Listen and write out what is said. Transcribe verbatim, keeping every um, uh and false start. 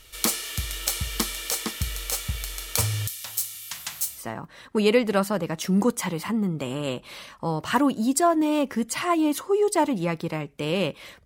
있어요. 뭐 예를 들어서 내가 중고차를 샀는데 어, 바로 이전에 그 차의 소유자를 이야기를 할 때